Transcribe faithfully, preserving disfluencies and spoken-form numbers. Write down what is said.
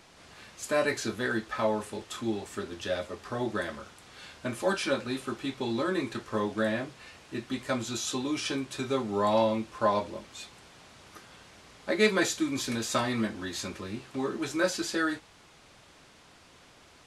Static's a very powerful tool for the Java programmer. Unfortunately, for people learning to program, it becomes a solution to the wrong problems. I gave my students an assignment recently where it was necessary